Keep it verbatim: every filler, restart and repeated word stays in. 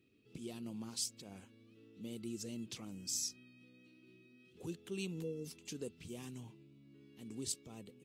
piano master made his entrance, quickly moved to the piano and whispered